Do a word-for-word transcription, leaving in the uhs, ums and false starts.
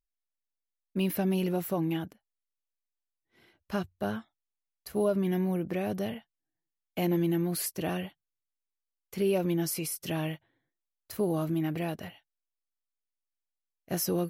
Min familj var fångad. Pappa, två av mina morbröder, en av mina mostrar, tre av mina systrar, två av mina bröder. Jag såg